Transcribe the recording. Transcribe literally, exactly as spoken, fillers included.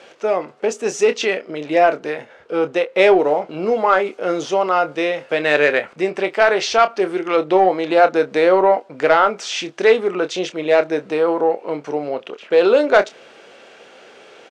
peste zece miliarde de euro numai în zona de P N R R, dintre care șapte virgulă doi miliarde de euro grant și trei virgulă cinci miliarde de euro împrumuturi. Pe lângă